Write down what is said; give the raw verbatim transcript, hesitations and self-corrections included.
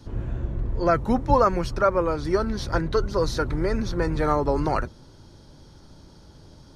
La cúpula mostrava lesions en tots els segments menys en el del nord.